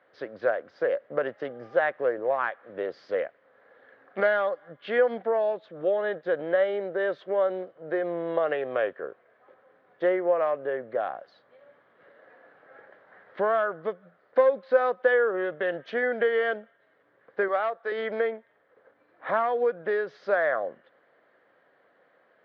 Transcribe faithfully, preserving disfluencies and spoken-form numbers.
exact set, but it's exactly like this set. Now, Jim Frost wanted to name this one the Moneymaker. Tell you what I'll do, guys. For our folks out there who have been tuned in throughout the evening, how would this sound?